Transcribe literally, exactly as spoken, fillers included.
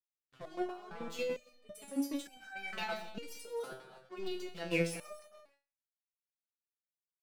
The difference between how your nails used to look when you did them yourself